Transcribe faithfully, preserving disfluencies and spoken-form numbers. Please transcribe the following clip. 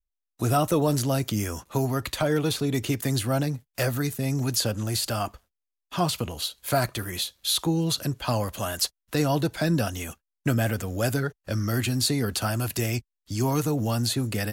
Without the ones like you, who work tirelessly to keep things running, everything would suddenly stop. Hospitals, factories, schools, and power plants, they all depend on you. No matter the weather, emergency, or time of day, you're the ones who get it